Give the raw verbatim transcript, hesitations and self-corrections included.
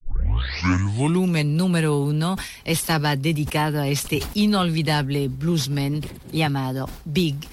El volumen número uno estaba dedicado a este inolvidable bluesman llamado Big